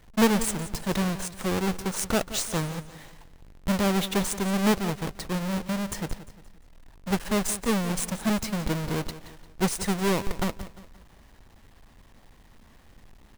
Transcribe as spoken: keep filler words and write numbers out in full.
Millicent had asked for a little Scotch song, and I was just in the middle of it when we entered. The first thing Mister Huntingdon did was to walk up